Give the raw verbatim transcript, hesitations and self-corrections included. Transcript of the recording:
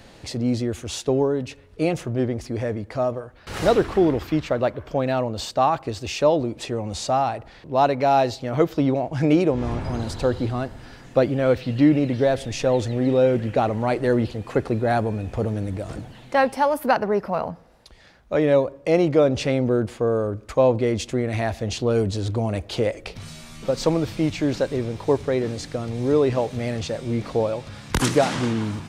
Makes it easier for storage and for moving through heavy cover. Another cool little feature I'd like to point out on the stock is the shell loops here on the side. A lot of guys, you know, hopefully you won't need them on, on this turkey hunt, but you know, if you do need to grab some shells and reload, you've got them right there where you can quickly grab them and put them in the gun. Doug, tell us about the recoil. Well, you know, any gun chambered for twelve gauge three and a half inch loads is going to kick. But some of the features that they've incorporated in this gun really help manage that recoil. You've got the